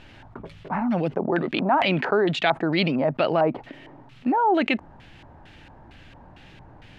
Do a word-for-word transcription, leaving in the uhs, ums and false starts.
I don't know what the word would be, not encouraged after reading it, but like, no, like it's